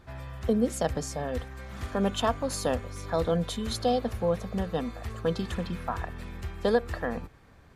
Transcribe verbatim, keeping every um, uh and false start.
In this episode, from a chapel service held on Tuesday the fourth of November twenty twenty-five, Philip Kern,